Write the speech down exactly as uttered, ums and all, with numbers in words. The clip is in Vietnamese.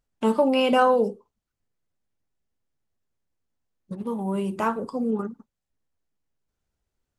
Nó không nghe đâu. Đúng rồi, tao cũng không muốn.